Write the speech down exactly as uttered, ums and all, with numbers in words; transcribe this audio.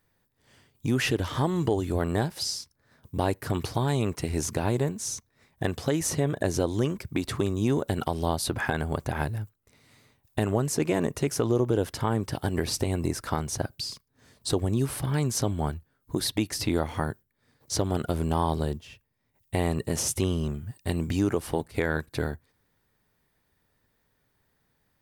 You should humble your nafs by complying to his guidance and place him as a link between you and Allah subhanahu wa ta'ala. And once again, it takes a little bit of time to understand these concepts. So when you find someone who speaks to your heart, someone of knowledge and esteem and beautiful character,